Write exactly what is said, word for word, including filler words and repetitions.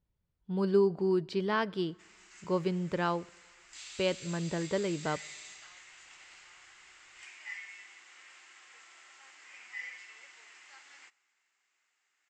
ꯃꯨꯂꯨꯒꯨ ꯖꯤꯂꯥꯒꯤ ꯒꯣꯕꯤꯟꯗꯔꯥꯎꯄꯦꯠ ꯃꯟꯗꯜꯗ ꯂꯩꯕ